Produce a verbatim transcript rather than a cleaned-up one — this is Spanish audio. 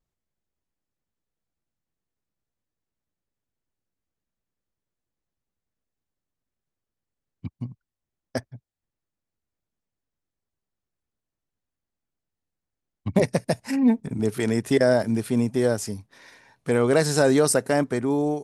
En definitiva, en definitiva, sí. Pero gracias a Dios, acá en Perú